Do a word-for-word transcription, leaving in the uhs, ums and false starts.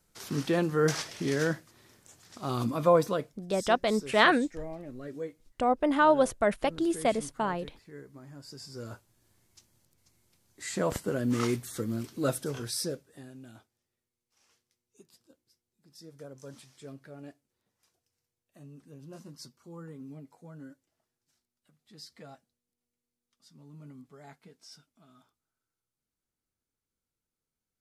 from Denver here. Um, I've always liked Get up and jump. And Torpenhow uh, was perfectly satisfied. Here at my house, this is a shelf that I made from a leftover sip, and uh, it's, you can see I've got a bunch of junk on it, and there's nothing supporting one corner. I've just got some aluminum brackets. Uh,